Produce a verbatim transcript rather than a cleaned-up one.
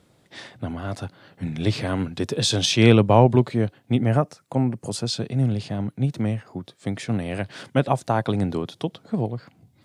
Naarmate hun lichaam dit essentiële bouwblokje niet meer had, konden de processen in hun lichaam niet meer goed functioneren, met aftakelingen dood tot gevolg.